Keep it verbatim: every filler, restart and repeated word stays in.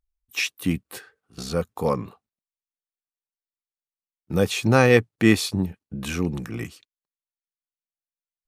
чтит закон. Ночная песнь джунглей.